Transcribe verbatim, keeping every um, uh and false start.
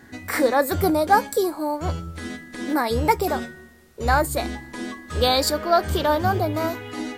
黒ずくめが基本。まあいいんだけど、なんせ原色は嫌いなんでね。